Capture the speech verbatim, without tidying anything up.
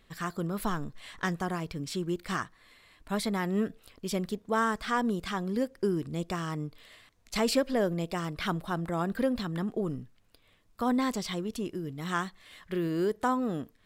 นะคะคุณผู้ฟังอันตรายถึงชีวิตค่ะเพราะฉะนั้นดิฉันคิดว่าถ้ามีทางเลือกอื่นในการใช้เชื้อเพลิงในการทำความร้อนเครื่องทำน้ำอุ่นก็น่าจะใช้วิธีอื่นนะคะหรือต้อง